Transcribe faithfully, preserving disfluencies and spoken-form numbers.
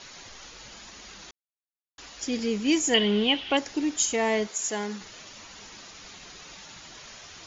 Телевизор не подключается.